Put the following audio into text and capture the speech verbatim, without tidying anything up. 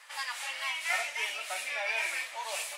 தண்ணி நிறைய இருக்கு.